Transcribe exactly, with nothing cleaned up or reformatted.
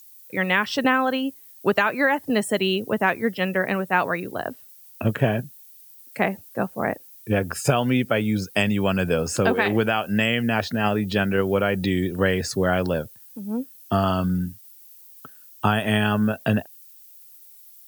your nationality, without your ethnicity, without your gender, and without where you live. Okay. Okay, go for it. Yeah, tell me if I use any one of those. So okay. without name, nationality, gender, what I do, race, where I live. Mm-hmm. Um, I am an